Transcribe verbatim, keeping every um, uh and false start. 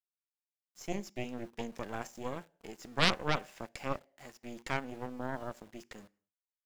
Since being repainted last year, its bright white facade has become even more of a beacon.